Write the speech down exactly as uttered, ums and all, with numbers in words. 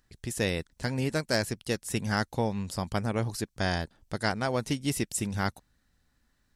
พิเศษทั้งนี้ตั้งแต่สิบเจ็ดสิงหาคมสองพันห้าร้อยหกสิบแปดประกาศณวันที่ยี่สิบสิงหาคม